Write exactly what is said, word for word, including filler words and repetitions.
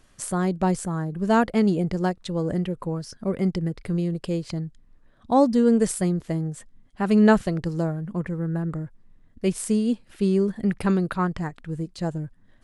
side by side without any intellectual intercourse or intimate communication, all doing the same things, having nothing to learn or to remember. They see, feel, and come in contact with each other,